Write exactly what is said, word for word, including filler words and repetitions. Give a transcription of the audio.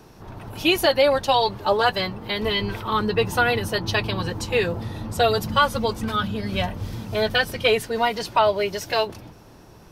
He said they were told eleven, and then on the big sign it said check-in was at two. So it's possible it's not here yet. And if that's the case, we might just probably just go